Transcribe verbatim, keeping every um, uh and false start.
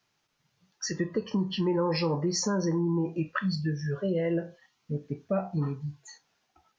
Cette technique mélangeant dessins animés et prises de vue réelles n'était pas inédite.